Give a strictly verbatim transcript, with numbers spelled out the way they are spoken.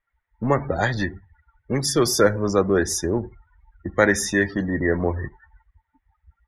Uma tarde, um de seus servos adoeceu e parecia que ele iria morrer.